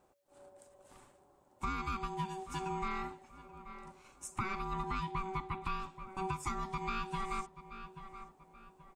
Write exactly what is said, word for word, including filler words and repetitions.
സ്ഥാനങ്ങളുമായി ബന്ധപ്പെട്ട്